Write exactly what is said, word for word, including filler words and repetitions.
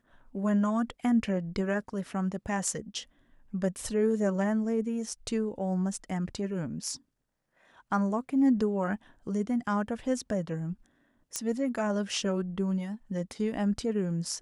were not entered directly from the passage, but through the landlady's two almost empty rooms. Unlocking a door leading out of his bedroom, Svidrigailov showed Dunya the two empty rooms